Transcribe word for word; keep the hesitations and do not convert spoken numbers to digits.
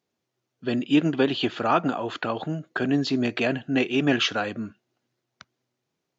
Wenn irgendwelche Fragen auftauchen, können Sie mir gern 'ne E-Mail schreiben.